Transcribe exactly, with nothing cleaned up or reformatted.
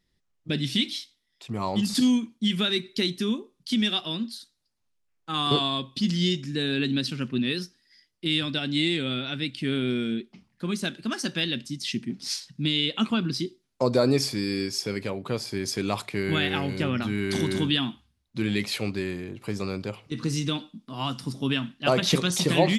magnifique. Chimera Ant. Into, il va avec Kaito. Chimera Ant, un oh. pilier de l'animation japonaise. Et en dernier, euh, avec... Euh, comment, il comment elle s'appelle, la petite? Je sais plus. Mais incroyable aussi. En dernier, c'est avec Haruka, c'est l'arc euh, ouais, Haruka, voilà. de... Trop, trop bien. De l'élection des présidents d'Hunter. Des présidents. Oh, trop, trop bien. Et après, ah, je sais pas si t'as lu...